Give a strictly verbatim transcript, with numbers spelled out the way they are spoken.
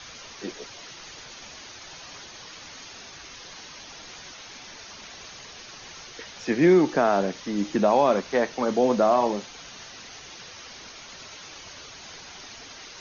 Você viu, cara, que, que da hora, que é como é bom dar aula?